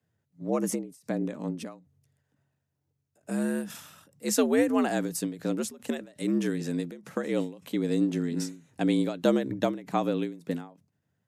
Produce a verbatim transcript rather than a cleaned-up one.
What does he need to spend it on, Joel? Uh, it's a weird one at Everton because I'm just looking at the injuries and they've been pretty unlucky with injuries. Mm. I mean, you got Dominic, Dominic Calvert-Lewin's been out